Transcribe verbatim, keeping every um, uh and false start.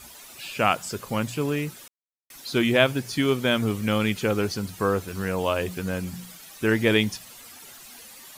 shot sequentially. So you have the two of them who've known each other since birth in real life, and then they're getting t-